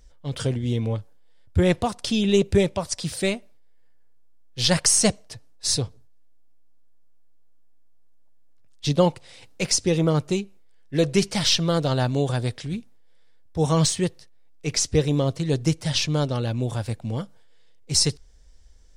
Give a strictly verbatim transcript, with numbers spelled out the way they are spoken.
entre lui et moi. Peu importe qui il est, peu importe ce qu'il fait, j'accepte ça. J'ai donc expérimenté le détachement dans l'amour avec lui pour ensuite expérimenter le détachement dans l'amour avec moi. Et c'est